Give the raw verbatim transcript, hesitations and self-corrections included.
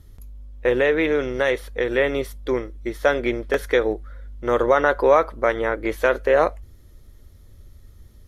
Elebidun nahiz eleaniztun izan gintezkegu norbanakoak, baina gizartea...